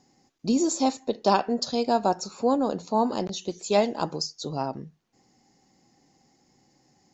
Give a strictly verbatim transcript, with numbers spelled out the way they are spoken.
Dieses Heft mit Datenträger war zuvor nur in Form eines speziellen Abos zu haben.